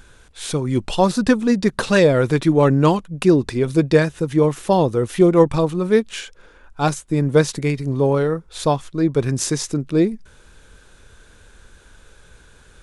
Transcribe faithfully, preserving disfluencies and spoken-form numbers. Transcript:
So you positively declare that you are not guilty of the death of your father, Fyodor Pavlovich? Asked the investigating lawyer, softly but insistently.